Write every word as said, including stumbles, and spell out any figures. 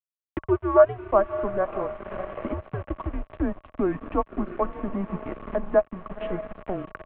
He was running fast from that door. The instant the creature turned, Jock was on to the idiot, and nothing could shake his hold.